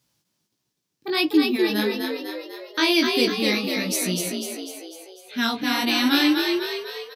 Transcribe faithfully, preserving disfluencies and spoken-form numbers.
And I can, and I hear, can them. hear them. I have I good have hearing from sea. How bad am I?